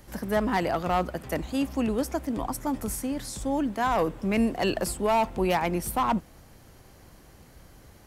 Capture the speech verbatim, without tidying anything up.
استخدامها لأغراض التنحيف، واللي وصلت إنه أصلا تصير سولد أوت من الأسواق، ويعني صعب